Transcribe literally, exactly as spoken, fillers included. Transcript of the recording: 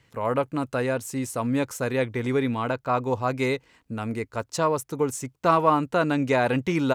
ಪ್ರಾಡಕ್ಟ್ನ ತಯಾರ್ಸಿ ಸಮ್ಯಕ್ ಸರ್ಯಾಗ್ ಡೆಲಿವರಿ ಮಾಡಕ್ಕಾಗೋ ಹಾಗೆ ನಮ್ಗೆ ಕಚ್ಚಾ ವಸ್ತುಗೊಳ್ ಸಿಗ್ತಾವ ಅಂತ ನಂಗ್ ಗ್ಯಾರಂಟಿ ಇಲ್ಲ.